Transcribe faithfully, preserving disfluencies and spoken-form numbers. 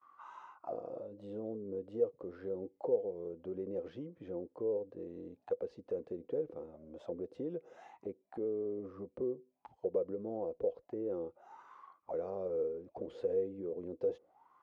Heu, disons de me dire que j'ai encore, heu, de l'énergie, j'ai encore des capacités intellectuelles, enfin, me semble-t-il et que je peux probablement apporter un voilà, heu, conseil, orientation.